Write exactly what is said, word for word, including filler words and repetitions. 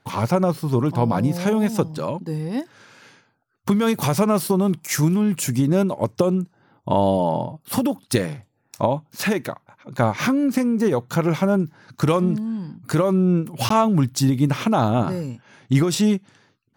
과산화수소를 더 오. 많이 사용했었죠. 네. 분명히 과산화수소는 균을 죽이는 어떤 어, 소독제, 어, 세가, 그러니까 항생제 역할을 하는 그런 음. 그런 화학 물질이긴 하나 네. 이것이